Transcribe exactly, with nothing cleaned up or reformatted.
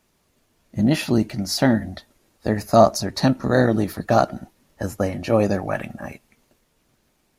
Initially concerned, their thoughts are temporarily forgotten as they enjoy their wedding night.